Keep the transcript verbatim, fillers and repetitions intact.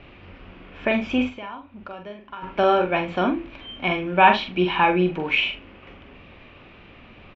Francis Seow, Gordon Arthur Ransome, and Rash Behari Bose.